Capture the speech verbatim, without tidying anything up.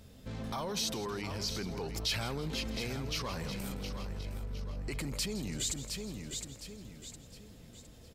Our story has been both challenge and triumph. It continues, continues, continues.